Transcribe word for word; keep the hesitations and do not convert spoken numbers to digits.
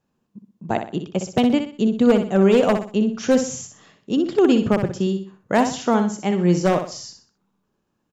but it expanded into an array of interests including property, restaurants and resorts.